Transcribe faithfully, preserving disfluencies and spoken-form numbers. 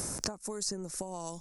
Top force in the fall.